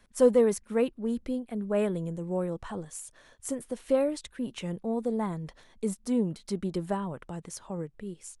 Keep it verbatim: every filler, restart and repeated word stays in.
So there is great weeping and wailing in the royal palace, since the fairest creature in all the land is doomed to be devoured by this horrid beast.